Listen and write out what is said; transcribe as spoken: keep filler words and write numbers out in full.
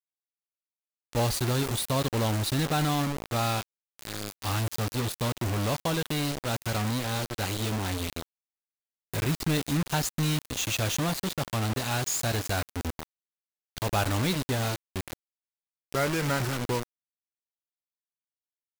با صدای استاد غلام حسین بنان و آهنگسازی استاد روح الله خالقی و ترانه‌ای از رهی معیری. ریتم این تصنیف شش هشتم است و خواننده از سر ضرب. تا برنامه دیگر. بله من هم با